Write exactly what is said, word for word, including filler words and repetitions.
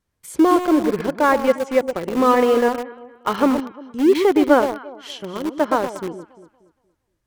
अस्माकं गृहकार्यस्य परिमाणेन अहम् ईषदिव श्रान्तः अस्मि।